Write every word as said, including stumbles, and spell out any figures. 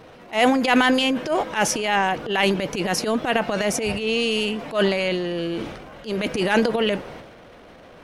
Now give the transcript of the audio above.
Es un llamamiento hacia la investigación para poder seguir con el, investigando con el